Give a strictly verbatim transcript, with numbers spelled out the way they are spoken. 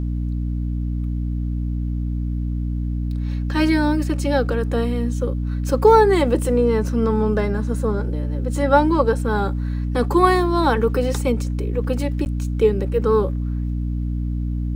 会場の大きさ違うから大変そう。そこはね、別にね、そんな問題なさそうなんだよね。別に番号がさ、なんか公園はろくじゅっセンチって、ろくじゅうピッチって言うんだけど、